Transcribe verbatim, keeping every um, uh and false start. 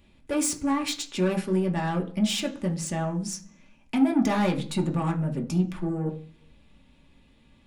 They splashed joyfully about and shook themselves, and then dived to the bottom of a deep pool.